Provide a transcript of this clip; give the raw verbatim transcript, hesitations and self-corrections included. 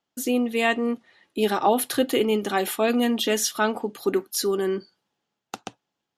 gesehen werden ihre Auftritte in den drei folgenden Jazz Franco-Produktionen.